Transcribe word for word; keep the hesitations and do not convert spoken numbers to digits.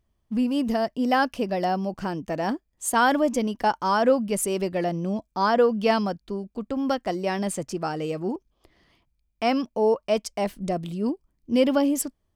ವಿವಿಧ ಇಲಾಖೆಗಳ ಮುಖಾಂತರ ಸಾರ್ವಜನಿಕ ಆರೋಗ್ಯ ಸೇವೆಗಳನ್ನು ಆರೋಗ್ಯ ಮತ್ತು ಕುಟುಂಬ ಕಲ್ಯಾಣ ಸಚಿವಾಲಯವು, ಎಂಒಎಚ್ಎಫ್‌ಡಬ್ಲ್ಯೂ, ನಿರ್ವಹಿಸುತ್ತಿದೆ.